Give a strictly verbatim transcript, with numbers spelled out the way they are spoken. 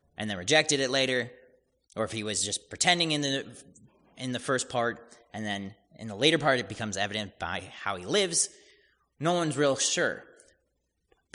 and then rejected it later, or if he was just pretending in the in the first part, and then in the later part it becomes evident by how he lives, no one's real sure.